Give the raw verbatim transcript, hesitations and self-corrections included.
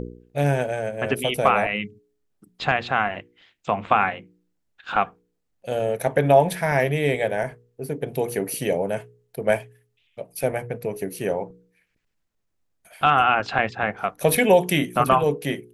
เออเออเออมันจะมีเข้าใจละฝ่ายใช่ใช่สองฝ่ายครับเออครับเป็นน้องชายนี่เองอะนะรู้สึกเป็นตัวเขียวๆนะถูกไหมใช่ไหมเป็นตัวเขียวอ่าอ่าใใช่ใช่ครับเขาชื่อโลกิเขาชื่อน้อง โลกิ